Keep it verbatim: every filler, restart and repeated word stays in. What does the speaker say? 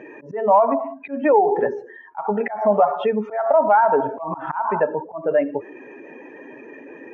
dezenove que o de outras. A publicação do artigo foi aprovada de forma rápida por conta da importância